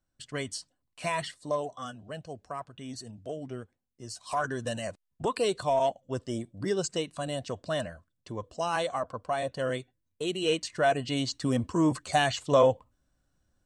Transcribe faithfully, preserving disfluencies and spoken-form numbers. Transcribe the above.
rates, cash flow on rental properties in Boulder is harder than ever. Book a call with the Real Estate Financial Planner to apply our proprietary eighty-eight strategies to improve cash flow